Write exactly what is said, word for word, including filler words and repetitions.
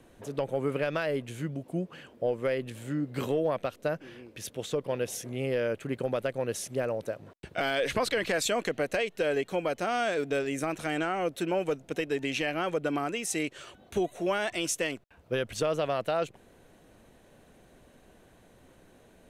Donc, on veut vraiment être vu beaucoup. On veut être vu gros en partant. Puis c'est pour ça qu'on a signé euh, tous les combattants qu'on a signés à long terme. Euh, je pense qu'il y a une question que peut-être euh, les combattants, de, les entraîneurs, tout le monde, va peut-être des gérants, va demander, c'est pourquoi Instinct? Bien, il y a plusieurs avantages.